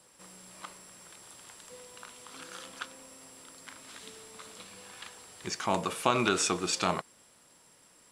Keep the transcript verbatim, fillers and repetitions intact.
is called the fundus of the stomach.